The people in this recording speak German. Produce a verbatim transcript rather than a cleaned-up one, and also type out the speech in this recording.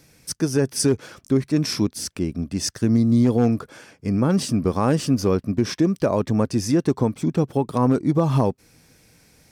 Gesetze durch den Schutz gegen Diskriminierung. In manchen Bereichen sollten bestimmte automatisierte Computerprogramme überhaupt